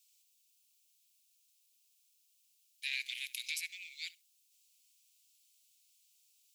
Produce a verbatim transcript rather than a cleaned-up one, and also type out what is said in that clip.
Eh, correcto, entonces vamos a jugar.